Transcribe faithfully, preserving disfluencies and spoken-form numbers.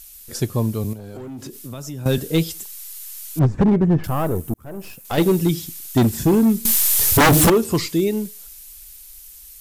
kommt und, ja. und was sie halt echt, das finde ich ein bisschen schade. Du kannst eigentlich den Film voll verstehen,